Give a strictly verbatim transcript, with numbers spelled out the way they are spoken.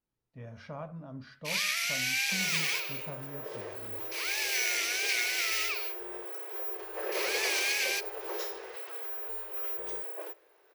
Der Schaden am Stoff kann zügig repariert werden.